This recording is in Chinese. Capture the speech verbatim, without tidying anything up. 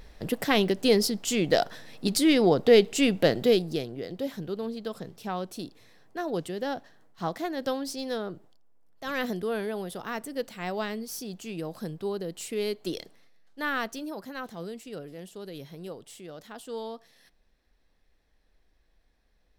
去看一个电视剧的，以至于我对剧本、对演员、对很多东西都很挑剔。那我觉得好看的东西呢，当然很多人认为说啊，这个台湾戏剧有很多的缺点。那今天我看到讨论区有人说的也很有趣哦，他说